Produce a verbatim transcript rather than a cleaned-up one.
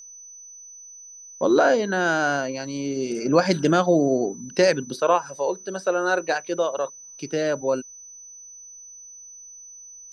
والله انا يعني الواحد دماغه تعبت بصراحة، فقلت مثلا ارجع كده اقرا كتاب ولا